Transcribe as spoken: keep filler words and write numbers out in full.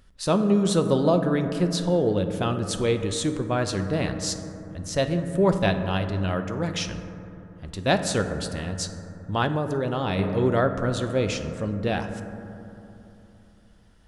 Some news of the luggering Kit's hole had found its way to Supervisor Dance and set him forth that night in our direction, and to that circumstance my mother and I owed our preservation from death.